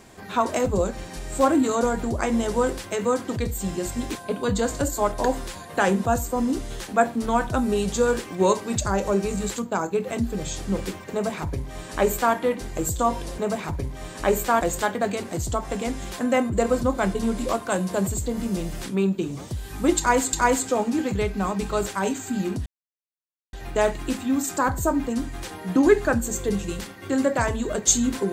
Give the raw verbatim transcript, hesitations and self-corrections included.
However, for a year or two, I never ever took it seriously. It was just a sort of time pass for me, but not a major work which I always used to target and finish. No, it never happened. I started, I stopped, never happened. I start, I started again, I stopped again, and then there was no continuity or con consistency main maintained, which I, I strongly regret now, because I feel that if you start something, do it consistently till the time you achieve